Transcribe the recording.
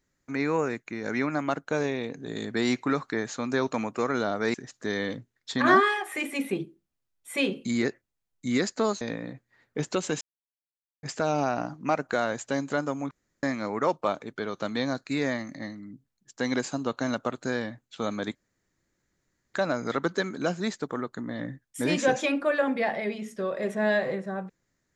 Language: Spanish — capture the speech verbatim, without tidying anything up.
amigo de que había una marca de, de vehículos que son de automotor, la B Y D, este, China, Ah, sí, sí, sí. Sí. y, e- y estos, eh, estos, es- esta marca está entrando muy fuerte en Europa, y- pero también aquí en, en- está ingresando acá en la parte sudamericana. De repente la has visto por lo que me, me Sí, yo aquí dices. en Colombia he visto esa, esa.